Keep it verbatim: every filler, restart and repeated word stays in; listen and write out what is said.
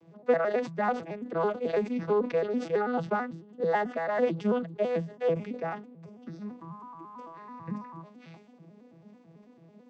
Pero al estar dentro, él dijo que lo hicieron los fans. La cara de Jun es épica.